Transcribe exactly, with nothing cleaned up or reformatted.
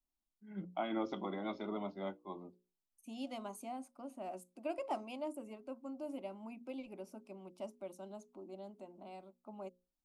Ay, no, se podrían hacer demasiadas cosas. Sí, demasiadas cosas. Creo que también hasta cierto punto sería muy peligroso que muchas personas pudieran tener como